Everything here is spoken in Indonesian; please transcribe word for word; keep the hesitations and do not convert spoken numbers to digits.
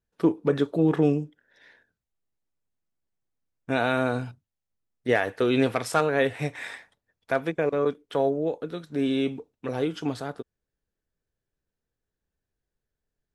Tuh baju kurung. Nah, ya itu universal kayaknya. Tapi kalau cowok itu di Melayu cuma satu.